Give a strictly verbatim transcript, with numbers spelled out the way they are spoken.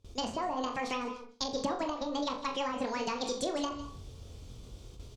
Minnesota in that first round. And if you don't win that game, then you got to fight for your lives in a one and done. If you do win that,